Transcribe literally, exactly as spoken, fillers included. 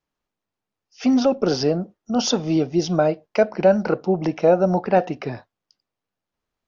Fins al present no s'havia vist mai cap gran república democràtica.